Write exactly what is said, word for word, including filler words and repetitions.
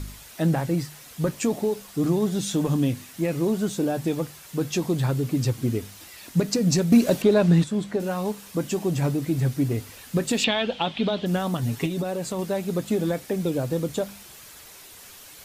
And that is बच्चों को रोज सुबह में या रोज सुलाते वक्त बच्चों को जादू की झप्पी दे। बच्चा जब भी अकेला महसूस कर रहा हो बच्चों को जादू की झप्पी दे। बच्चा शायद आपकी बात ना माने, कई बार ऐसा होता है कि बच्चे रिलैक्टेंट हो जाते हैं, बच्चा